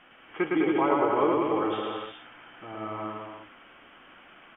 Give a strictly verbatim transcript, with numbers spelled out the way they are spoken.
could be a viable mode for us. Uh,